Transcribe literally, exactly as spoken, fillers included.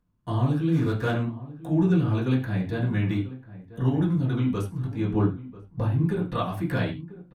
ആളുകളെ ഇറക്കാനും കൂടുതൽ ആളുകളെ കയറ്റാനും വേണ്ടി റോഡിന് നടുവിൽ ബസ് നിർത്തിയപ്പോൾ ഭയങ്കര ട്രാഫിക് ആയി.